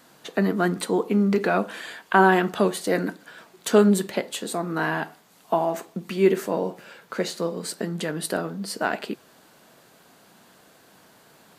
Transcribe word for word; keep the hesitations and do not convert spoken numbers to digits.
an Elemental Indigo, and I am posting tons of pictures on there of beautiful crystals and gemstones that I keep.